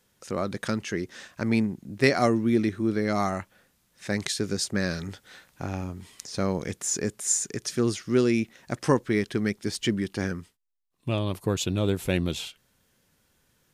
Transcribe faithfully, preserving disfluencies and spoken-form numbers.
throughout the country. I mean, they are really who they are thanks to this man. Um, so it's it's it feels really appropriate to make this tribute to him. Well, of course, another famous